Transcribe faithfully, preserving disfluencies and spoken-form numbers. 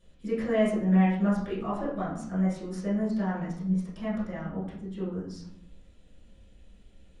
He declares that the marriage must be off at once unless he will send those diamonds to Mister Camperdown or to the jewellers.